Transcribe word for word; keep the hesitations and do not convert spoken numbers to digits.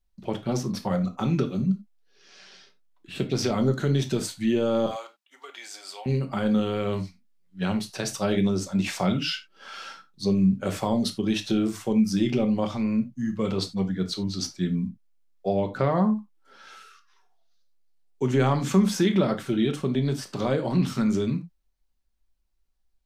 Podcast, und zwar einen anderen. Ich habe das ja angekündigt, dass wir über die Saison eine, wir haben es Testreihe genannt, das ist eigentlich falsch, so ein Erfahrungsberichte von Seglern machen über das Navigationssystem Orca. Und wir haben fünf Segler akquiriert, von denen jetzt drei online sind.